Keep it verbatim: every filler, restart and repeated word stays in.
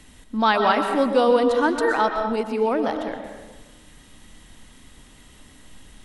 My wife will go and hunt her up with your letter.